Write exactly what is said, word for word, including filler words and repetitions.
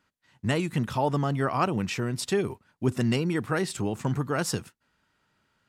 Now you can call them on your auto insurance too with the Name Your Price tool from Progressive.